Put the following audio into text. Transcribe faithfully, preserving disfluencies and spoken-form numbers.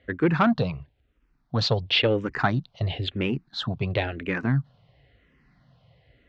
Good hunting, whistled Chill the Kite and his mate, swooping down together.